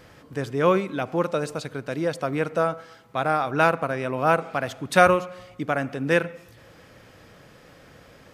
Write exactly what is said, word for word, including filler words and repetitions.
Desde hoy, la puerta de esta Secretaría está abierta para hablar, para dialogar, para escucharos y para entender